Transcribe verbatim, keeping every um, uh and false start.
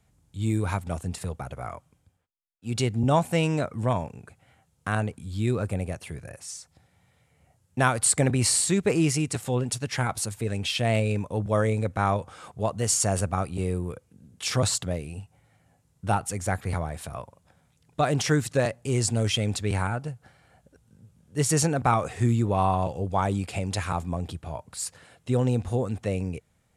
you have nothing to feel bad about. You did nothing wrong, and you are going to get through this. Now, it's going to be super easy to fall into the traps of feeling shame or worrying about what this says about you. Trust me, that's exactly how I felt. But in truth, there is no shame to be had. This isn't about who you are or why you came to have monkeypox. The only important thing